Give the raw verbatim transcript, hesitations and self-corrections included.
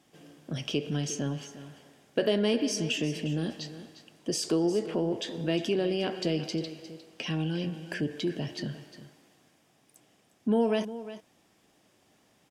I kid myself, but there may be some truth in that. The school report, regularly updated. Caroline could do better. More